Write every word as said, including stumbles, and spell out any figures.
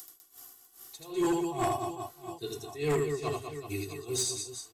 tell you uh, that there is